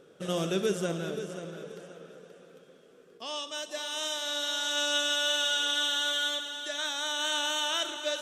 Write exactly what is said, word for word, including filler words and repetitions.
ناله بزنم. آمدم